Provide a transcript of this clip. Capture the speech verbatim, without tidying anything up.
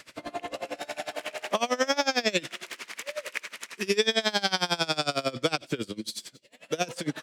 All right. Yeah, baptisms. That's incredible.